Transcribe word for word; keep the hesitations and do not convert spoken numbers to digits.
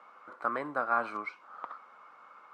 tractament de gasos.